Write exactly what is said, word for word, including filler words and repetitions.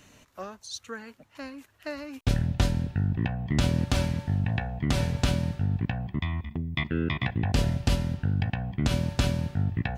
astray. Hey, hey.